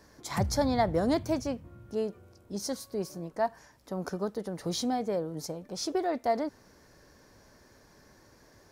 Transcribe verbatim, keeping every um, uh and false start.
좌천이나 명예퇴직이 있을 수도 있으니까 좀 그것도 좀 조심해야 될 운세. 그러니까 십일월 달은